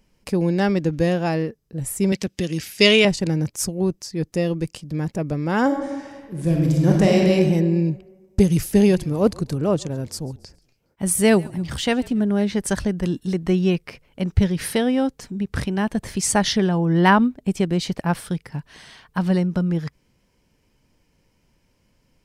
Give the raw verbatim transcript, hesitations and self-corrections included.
כהונה מדבר על לשים את הפריפריה של הנצרות יותר בקדמת הבמה, והמדינות האלה הן פריפריות מאוד גדולות של הנצרות. אז זהו, אני חושבת, עמנואל, שצריך לדייק. הן פריפריות מבחינת התפיסה של העולם את יבשת אפריקה, אבל הן במרכז.